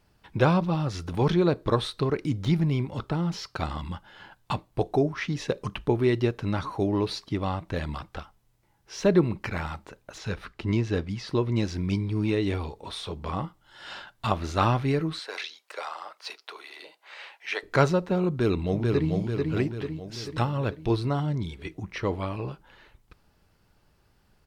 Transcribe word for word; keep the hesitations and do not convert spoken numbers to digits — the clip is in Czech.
Dává zdvořile prostor i divným otázkám a pokouší se odpovědět na choulostivá témata. Sedmkrát se v knize výslovně zmiňuje jeho osoba a v závěru se říká, cituji, že kazatel byl moudrý, moudrý lid stále poznání vyučoval,